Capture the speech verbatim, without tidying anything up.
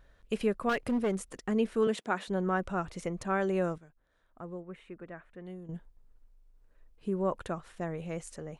If you're quite convinced that any foolish passion on my part is entirely over, I will wish you good afternoon." He walked off very hastily.